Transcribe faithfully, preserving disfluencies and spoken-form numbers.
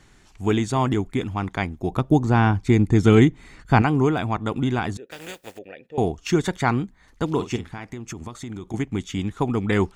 Với lý do điều kiện hoàn cảnh của các quốc gia trên thế giới, khả năng nối lại hoạt động đi lại giữa các nước và vùng lãnh thổ chưa chắc chắn, tốc độ triển khai tiêm chủng vaccine ngừa covid mười chín không đồng đều